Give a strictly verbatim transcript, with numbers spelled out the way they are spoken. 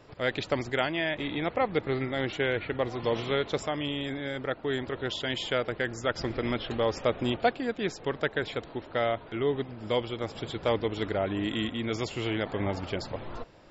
o jakieś tam zgranie i, i naprawdę prezentują się, się bardzo dobrze. Czasami brakuje im trochę szczęścia, tak jak z Zaksą ten mecz chyba ostatni. Taki jest sport, taka jest siatkówka. Luk dobrze nas przeczytał, dobrze grali i, i zasłużyli na pewno na zwycięstwo.